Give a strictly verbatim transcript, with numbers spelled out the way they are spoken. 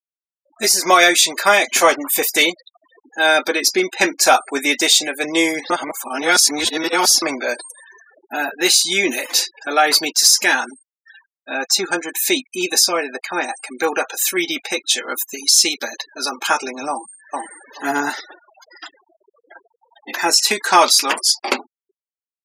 This is my Ocean Kayak Trident fifteen, uh, but it's been pimped up with the addition of a new Hummingbird. Uh, this unit allows me to scan uh, two hundred feet either side of the kayak and build up a three D picture of the seabed as I'm paddling along. Uh, it has two card slots,